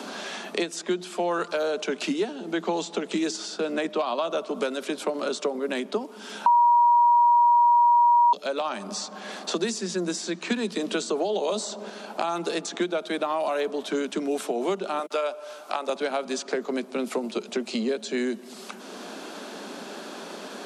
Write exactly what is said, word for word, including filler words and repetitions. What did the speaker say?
It's good for uh, Turkey, because Turkey is a NATO ally that will benefit from a stronger NATO alliance. So this is in the security interest of all of us, and it's good that we now are able to, to move forward, and, uh, and that we have this clear commitment from Turkey to